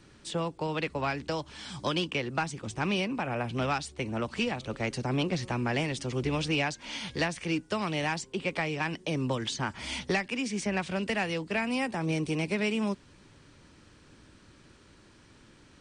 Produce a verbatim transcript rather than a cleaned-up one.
cobre, cobalto o níquel, básicos también para las nuevas tecnologías, lo que ha hecho también que se tambaleen estos últimos días las criptomonedas y que caigan en bolsa. La crisis en la frontera de Ucrania también tiene que ver y